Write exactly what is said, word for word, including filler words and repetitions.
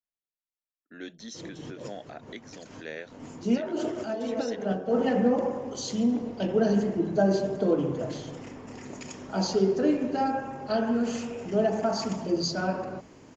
Le disque se vend à exemplaires. Llegamos a esta declaratoria no sin algunas dificultades históricas. Hace treinta años no era fácil pensar